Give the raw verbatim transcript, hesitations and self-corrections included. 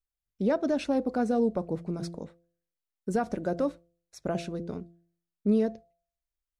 Я подошла и показала упаковку носков. «Завтрак готов?» – спрашивает он. «Нет».